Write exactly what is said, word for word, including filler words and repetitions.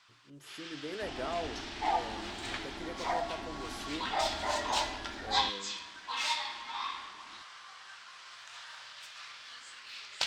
um filme bem legal. É, eu queria comentar com você. É,